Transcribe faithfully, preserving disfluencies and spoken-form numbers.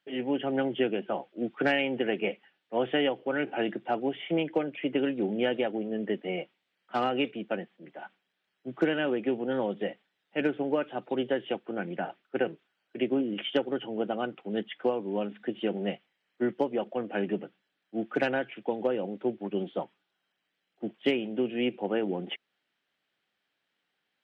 일부 점령 지역에서 우크라이나인들에게 러시아 여권을 발급하고 시민권 취득을 용이하게 하고 있는 데 대해 강하게 비판했습니다. 우크라이나 외교부는 어제 헤르손과 자포리자 지역뿐 아니라 크림, 그리고 일시적으로 점거당한 도네츠크와 루안스크 지역 내 불법 여권 발급은 우크라이나 주권과 영토 보존성, 국제 인도주의 법의 원칙